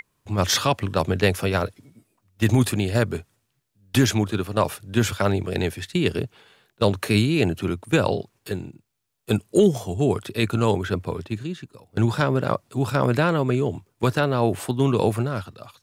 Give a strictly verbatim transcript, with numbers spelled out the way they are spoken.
maatschappelijk dat men denkt van ja, dit moeten we niet hebben. Dus we moeten er vanaf. Dus we gaan er niet meer in investeren. Dan creëer je natuurlijk wel een, een ongehoord economisch en politiek risico. En hoe gaan we daar, hoe gaan we daar nou mee om? Wordt daar nou voldoende over nagedacht?